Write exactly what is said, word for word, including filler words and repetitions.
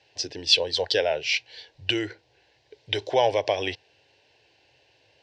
cette émission? Ils ont quel âge? Deux, de quoi on va parler?